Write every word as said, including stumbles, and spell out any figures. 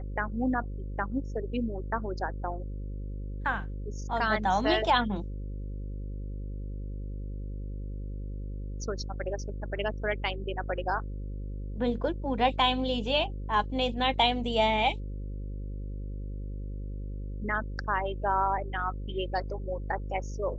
खाता हूँ ना पीता हूँ फिर भी मोटा हो जाता हूँ। हाँ, और इसका बताओ मैं आंसर क्या हूँ। सोचना पड़ेगा, सोचना पड़ेगा, थोड़ा टाइम देना पड़ेगा। बिल्कुल पूरा टाइम लीजिए, आपने इतना टाइम दिया है। ना खाएगा ना पिएगा तो मोटा कैसे हो